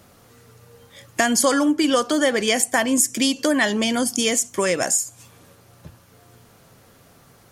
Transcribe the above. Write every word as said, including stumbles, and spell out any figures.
Tan solo un piloto debería estar inscrito en al menos diez pruebas.